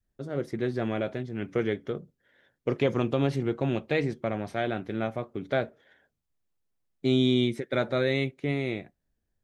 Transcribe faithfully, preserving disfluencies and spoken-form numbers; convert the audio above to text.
a ver si les llama la atención el proyecto, porque de pronto me sirve como tesis para más adelante en la facultad. Y se trata de que